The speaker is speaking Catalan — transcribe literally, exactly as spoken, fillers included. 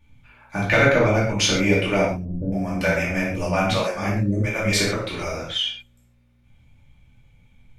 Encara que van aconseguir aturar momentàniament l'avanç alemany, igualment havia estat capturades.